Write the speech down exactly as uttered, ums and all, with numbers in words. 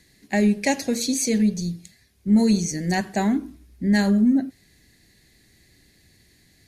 a eu quatre fils érudits: Moïse, Nathan, Nahum